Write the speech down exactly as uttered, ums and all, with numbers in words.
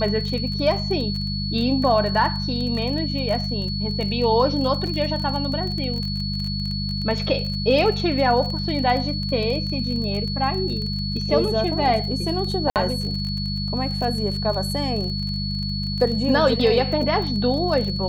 mas eu tive que, assim, ir embora daqui, menos de, assim, recebi hoje, no outro dia eu já estava no Brasil. Mas que eu tive a oportunidade de ter esse dinheiro para ir. E se eu Exatamente. não tivesse? E se não tivesse? Sabe? Como é que fazia? Ficava sem? Perdia? Não, e eu ia perder as duas bolsas.